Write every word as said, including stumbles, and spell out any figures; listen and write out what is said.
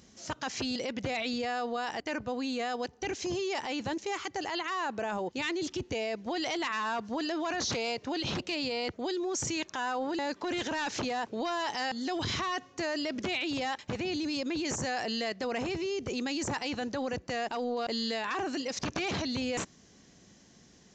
الثقافية الإبداعية والتربوية والترفيهية أيضا، فيها حتى الألعاب راهو، يعني الكتاب والألعاب والورشات والحكايات والموسيقى والكوريغرافيا واللوحات الإبداعية. هذه اللي يميز الدورة هذه، يميزها أيضا دورة أو العرض الافتتاح اللي